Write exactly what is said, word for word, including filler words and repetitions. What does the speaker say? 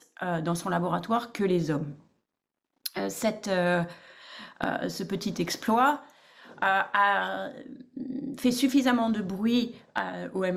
euh, dans son laboratoire que les hommes. Euh, cette, euh, euh, ce petit exploit euh, a fait suffisamment de bruit euh, au M